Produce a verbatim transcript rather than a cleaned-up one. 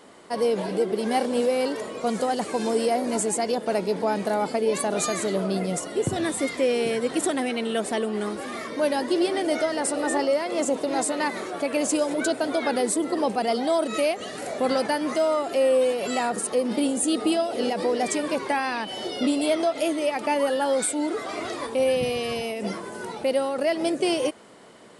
De, de primer nivel, con todas las comodidades necesarias para que puedan trabajar y desarrollarse los niños. ¿Qué zonas, este, ¿De qué zonas vienen los alumnos? Bueno, aquí vienen de todas las zonas aledañas. Esta es una zona que ha crecido mucho tanto para el sur como para el norte. Por lo tanto, eh, la, en principio, la población que está viniendo es de acá del lado sur. Eh, pero realmente...